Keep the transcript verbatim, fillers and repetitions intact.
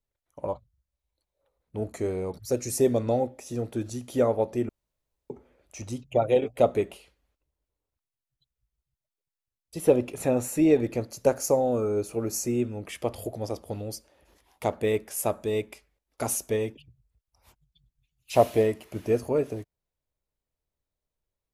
Voilà. Donc, euh, comme ça, tu sais maintenant, que si on te dit qui a inventé le... Tu dis Karel Capek. Si c'est avec, c'est un C avec un petit accent euh, sur le C, donc je sais pas trop comment ça se prononce. Capek, Sapek, Kaspek, Chapek, peut-être, ouais. t'as-